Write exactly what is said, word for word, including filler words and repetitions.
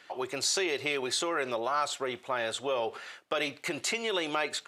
We can see it here. We saw it in the last replay as well. But he continually makes